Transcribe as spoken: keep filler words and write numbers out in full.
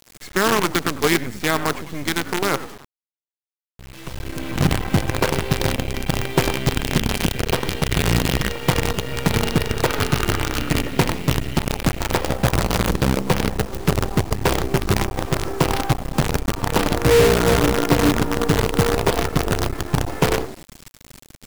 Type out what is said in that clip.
Experiment with different blades and see how much you can get it to lift.